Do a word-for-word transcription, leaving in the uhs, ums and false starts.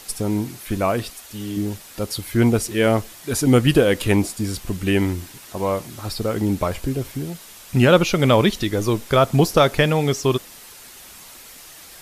dann vielleicht, die dazu führen, dass er es immer wieder erkennt, dieses Problem. Aber hast du da irgendwie ein Beispiel dafür? Ja, da bist du schon genau richtig. Also gerade Mustererkennung ist so